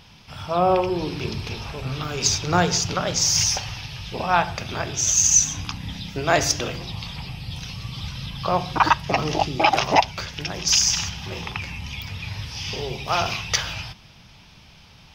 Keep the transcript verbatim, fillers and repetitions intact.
Oh, beautiful. Nice, nice, nice. What nice. Nice doing. Cock, monkey, dog. Nice. Make. Oh, what?